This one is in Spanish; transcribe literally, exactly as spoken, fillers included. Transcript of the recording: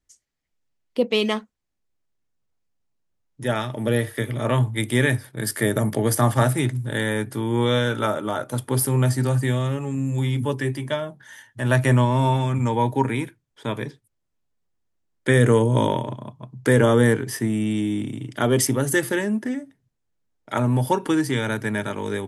Qué pena. Ya, hombre, es que claro, ¿qué quieres? Es que tampoco es tan fácil. Eh, tú eh, la- la- te has puesto en una situación muy hipotética en la que no, no va a ocurrir, ¿sabes? Pero, pero a ver, si, a ver, si vas de frente, a lo mejor puedes llegar a tener algo de